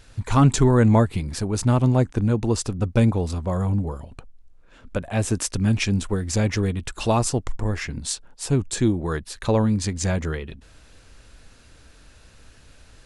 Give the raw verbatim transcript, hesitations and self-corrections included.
Contour and markings, it was not unlike the noblest of the Bengals of our own world. But as its dimensions were exaggerated to colossal proportions, so too were its colorings exaggerated.